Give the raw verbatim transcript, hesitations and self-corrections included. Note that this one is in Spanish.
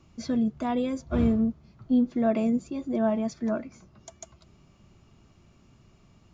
solitarias o en inflorescencias de varias flores.